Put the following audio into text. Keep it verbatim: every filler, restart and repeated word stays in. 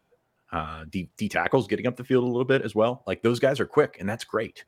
uh, D, D tackles getting up the field a little bit as well. Like those guys are quick, and that's great.